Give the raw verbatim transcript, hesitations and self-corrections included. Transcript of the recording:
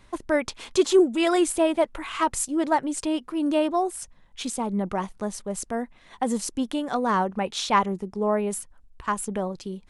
Cuthbert, did you really say that perhaps you would let me stay at Green Gables? She said in a breathless whisper, as if speaking aloud might shatter the glorious possibility